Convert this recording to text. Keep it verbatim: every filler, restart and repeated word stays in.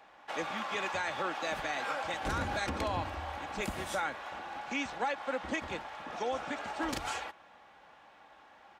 If you get a guy hurt that bad, you cannot back off and take your time. He's ripe for the picking. Go and pick the fruit.